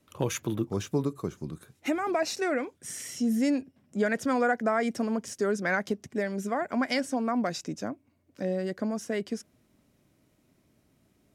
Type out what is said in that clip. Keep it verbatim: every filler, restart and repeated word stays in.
Hoş bulduk. Hoş bulduk, hoş bulduk. Hemen başlıyorum. Sizin yönetmen olarak daha iyi tanımak istiyoruz. Merak ettiklerimiz var ama en sondan başlayacağım. Ee, Yakamoto Seikyu